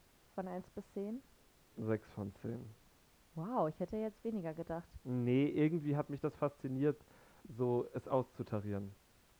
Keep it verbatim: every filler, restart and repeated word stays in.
Von eins bis zehn? Sechs von zehn. Wow, ich hätte jetzt weniger gedacht. Nee, irgendwie hat mich das fasziniert, so es auszutarieren.